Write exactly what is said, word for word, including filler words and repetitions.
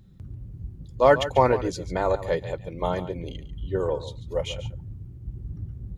Large quantities of malachite have been mined in the Urals of Russia.